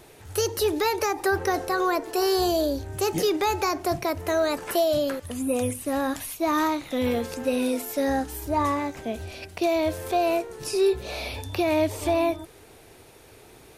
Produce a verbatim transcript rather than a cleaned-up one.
T'es-tu bête à ton coton ouaté? T'es-tu bête à ton coton ouaté? Venez sorcière, venez sorcière, que fais-tu? Que fais-tu?